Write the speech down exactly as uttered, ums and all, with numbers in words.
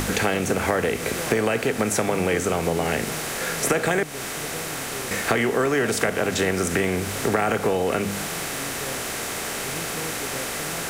times and heartache. They like it when someone lays it on the line. So that kind of how you earlier described Etta James as being radical and